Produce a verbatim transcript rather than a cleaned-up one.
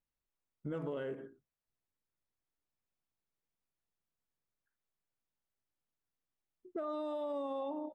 No, pues, no.